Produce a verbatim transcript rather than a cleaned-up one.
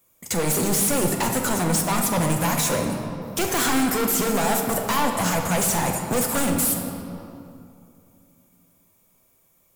Factories that use safe, ethical, and responsible manufacturing. Get the high-end goods you love without the high price tag with Quince.